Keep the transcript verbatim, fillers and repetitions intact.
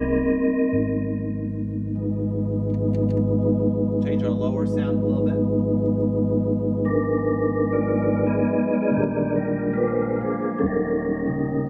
Change our lower sound a little bit.